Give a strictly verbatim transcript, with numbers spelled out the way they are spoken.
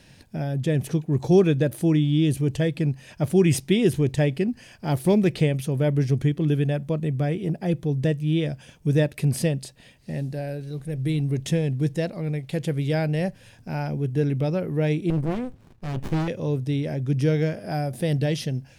Uh, James Cook recorded that forty years were taken, uh, forty spears were taken uh, from the camps of Aboriginal people living at Botany Bay in April that year without consent. And uh, looking at being returned with that, I'm going to catch up a yarn now uh, with Deadly Brother Ray Ingrew, uh, chair of the uh, Gujaga uh, Foundation